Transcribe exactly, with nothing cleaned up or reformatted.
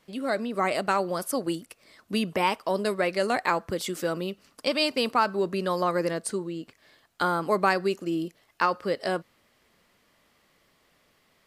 You heard me right, about once a week. We back on the regular output, you feel me? If anything, probably will be no longer than a two-week um, or bi-weekly output of